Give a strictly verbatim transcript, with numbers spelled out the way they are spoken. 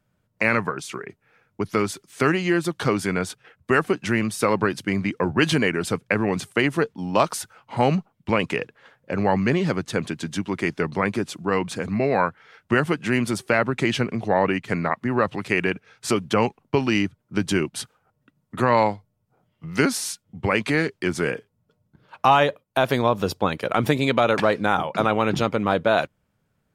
anniversary. With those thirty years of coziness, Barefoot Dreams celebrates being the originators of everyone's favorite luxe home blanket. And while many have attempted to duplicate their blankets, robes, and more, Barefoot Dreams' fabrication and quality cannot be replicated, so don't believe the dupes. Girl, this blanket is it. I effing love this blanket. I'm thinking about it right now, and I want to jump in my bed.